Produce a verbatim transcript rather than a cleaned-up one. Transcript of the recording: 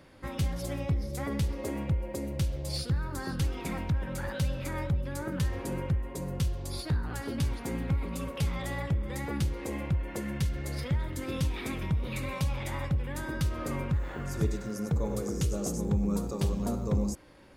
Светит незнакомая звезда, снова мы оторваны от дома.